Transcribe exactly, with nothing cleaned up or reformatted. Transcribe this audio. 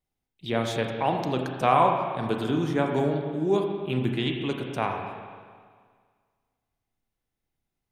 Hja set amtlik taal en bedriuwsjargon oer yn begripeplike taal.